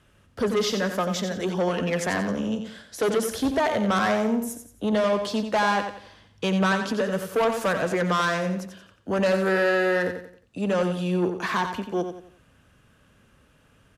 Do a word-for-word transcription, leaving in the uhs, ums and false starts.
position or function that they hold in your family. So just keep that in mind, you know, keep that in mind, keep that in the forefront of your mind whenever, you know, you have people